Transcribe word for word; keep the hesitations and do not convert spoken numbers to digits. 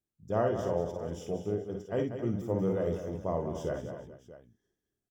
Daar zal tenslotte het eindpunt van de reis van Paulus zijn.